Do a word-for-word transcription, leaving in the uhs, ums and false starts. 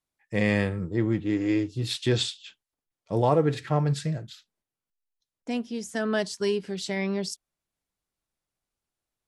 And it would, it's just, a lot of it is common sense. Thank you so much, Lee, for sharing your story.